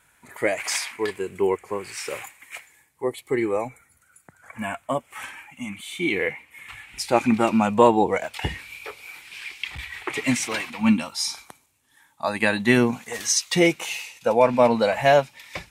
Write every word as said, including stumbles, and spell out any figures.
cracks where the door closes, so works pretty well. Now up in here, it's talking about my bubble wrap to insulate the windows. All you got to do is take the water bottle that I have,